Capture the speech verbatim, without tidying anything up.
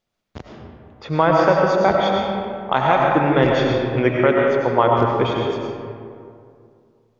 To my satisfaction, I have been mentioned in the credits for my proficiency.